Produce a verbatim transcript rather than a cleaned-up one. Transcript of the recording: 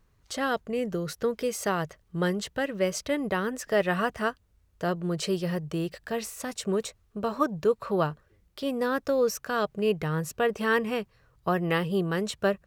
जब अपने दोस्तों के साथ मंच पर वेस्टर्न डांस कर रहा था तब मुझे यह देख कर सचमुच बहुत दुख हुआ कि न तो उसका अपने डांस पर ध्यान है और न ही मंच पर